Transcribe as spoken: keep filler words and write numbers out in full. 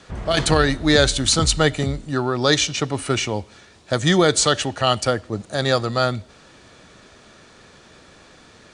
All right, Tori, we asked you, since making your relationship official, have you had sexual contact with any other men?